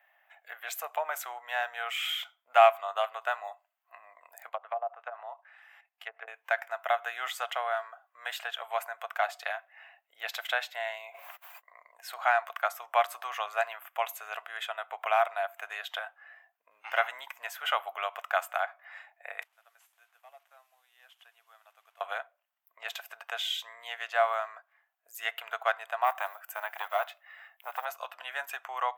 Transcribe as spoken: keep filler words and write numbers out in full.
Wiesz co, pomysł miałem już dawno, dawno temu, chyba dwa lata temu, kiedy tak naprawdę już zacząłem myśleć o własnym podcaście. Jeszcze wcześniej słuchałem podcastów bardzo dużo, zanim w Polsce zrobiły się one popularne. Wtedy jeszcze prawie nikt nie słyszał w ogóle o podcastach. Natomiast dwa lata temu jeszcze nie byłem na to gotowy. Jeszcze wtedy też nie wiedziałem, z jakim dokładnie tematem chcę nagrywać. Natomiast od mniej więcej pół roku